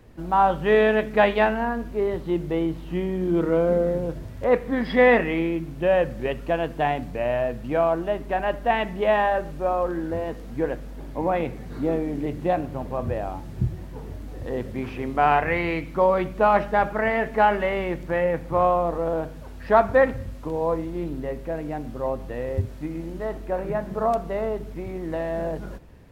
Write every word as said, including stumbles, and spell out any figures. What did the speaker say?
Mazur Cayanan qui est bien sûr. Et puis chérie, de butte, canatin, bien, violette, canatin, bien, violette, violette. Oui, les termes sont pas bien. Et puis chez Marie, coi tâche d'après qu'elle est fait fort. Chabelle, coi, net, carrière brodette, filette, carrière brodette, filette.